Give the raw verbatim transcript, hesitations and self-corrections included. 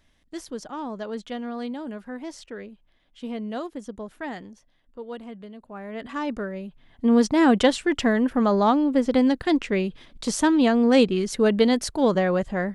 This was all that was generally known of her history. She had no visible friends but what had been acquired at Highbury, and was now just returned from a long visit in the country to some young ladies who had been at school there with her.